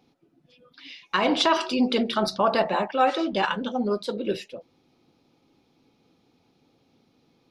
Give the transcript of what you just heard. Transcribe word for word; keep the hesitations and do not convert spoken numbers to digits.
Ein Schacht dient dem Transport der Bergleute, der andere nur zur Belüftung.